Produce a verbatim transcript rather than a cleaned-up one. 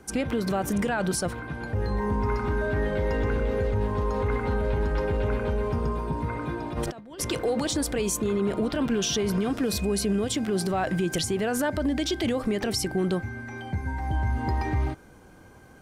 В Москве плюс двадцать градусов. Облачно с прояснениями. Утром плюс шесть, днем плюс восемь, ночью плюс два. Ветер северо-западный до четырёх метров в секунду.